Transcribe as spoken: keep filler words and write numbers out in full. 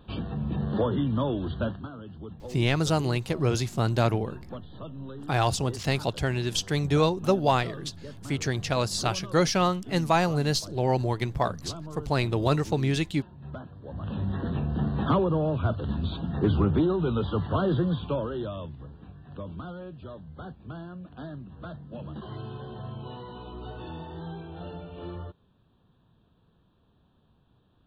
For he knows that marriage would... The Amazon link at rosie fund dot org. I also want to thank alternative string duo The Wires, featuring cellist Sasha Groshong and violinist Laurel Morgan Parks, for playing the wonderful music you... How it all happens is revealed in the surprising story of the marriage of Batman and Batwoman.